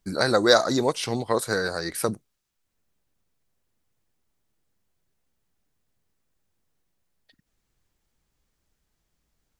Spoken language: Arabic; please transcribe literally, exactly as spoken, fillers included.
الاهلي لو وقع اي ماتش هم خلاص هي- هيكسبوا.